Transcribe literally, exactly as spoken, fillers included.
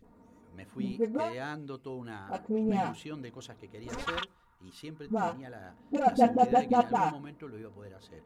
me fui creando toda una, una ilusión de cosas que quería hacer y siempre tenía la, la seguridad de que en algún momento lo iba a poder hacer.